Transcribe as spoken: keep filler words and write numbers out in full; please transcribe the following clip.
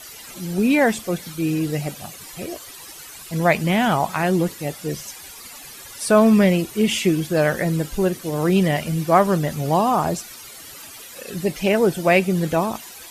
we are supposed to be the head, not the tail. And right now, I look at this, so many issues that are in the political arena, in government and laws, the tail is wagging the dog.